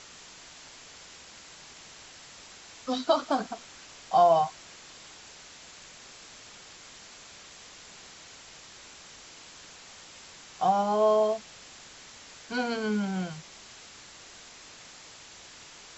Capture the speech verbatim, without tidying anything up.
어, 어, 음,